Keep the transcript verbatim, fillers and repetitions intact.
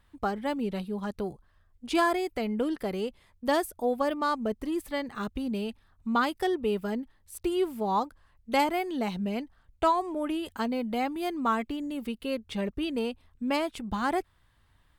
પર રમી રહ્યું હતું, જ્યારે તેંડુલકરે દસ ઓવરમાં બત્રીસ રન આપીને Michael બેવન, Steve વોગ, Darren Lehmann, Tom મૂડી અને ડેમિયન માર્ટિનની વિકેટ ઝડપીને મેચ ભારત